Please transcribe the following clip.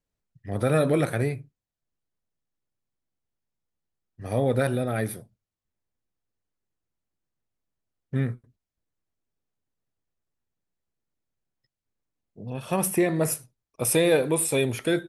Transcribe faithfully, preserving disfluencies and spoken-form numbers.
ما هو ده اللي انا بقول لك عليه. ما هو ده اللي انا عايزه. امم. خمس ايام مثلا. اصل هي بص، هي مشكله